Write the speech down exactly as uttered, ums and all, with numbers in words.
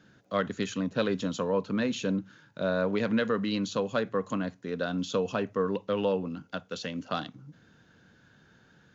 artificial intelligence or automation, uh, we have never been so hyper connected and so hyper alone at the same time.